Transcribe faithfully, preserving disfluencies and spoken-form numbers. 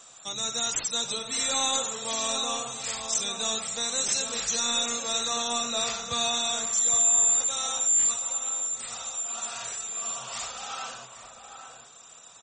انا دستتو بیار بالا صدات برسه به کربلا لبک یا